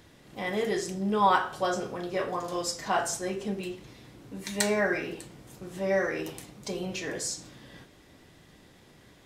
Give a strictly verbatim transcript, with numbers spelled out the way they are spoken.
And it is not pleasant when you get one of those cuts. They can be very, very dangerous.